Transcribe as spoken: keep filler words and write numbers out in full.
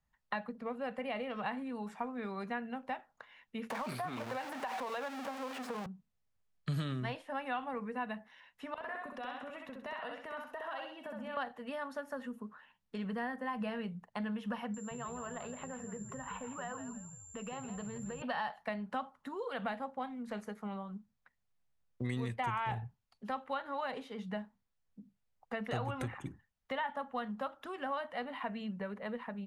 انا كنت بفضل اتريق عليه لما اهلي واصحابي بيبقوا موجودين عندنا بتاع بيفتحوا بتاع، كنت بنزل تحت، والله بنزل تحت وامشي صالون معيش ثواني يا عمر والبتاع ده. في مره كنت عامل بروجكت وبتاع، قلت انا افتحه اي تضييع وقت، تضييع مسلسل اشوفه. البتاع ده طلع جامد. انا مش بحب مي عمر ولا اي حاجه، بس بجد طلع حلو قوي. ده جامد، ده بالنسبه لي بقى كان توب اتنين، بقى توب واحد مسلسل في رمضان. مين التوب وبتاع وان؟ توب واحد هو ايش ايش ده، كان في طب الاول من والتوب ح... تو؟ طلع توب واحد. توب اتنين اللي هو تقابل حبيب ده، وتقابل حبيب.